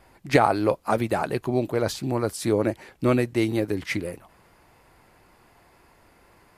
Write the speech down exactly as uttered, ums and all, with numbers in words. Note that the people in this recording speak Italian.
giallo a Vidal, e comunque la simulazione non è degna del cileno.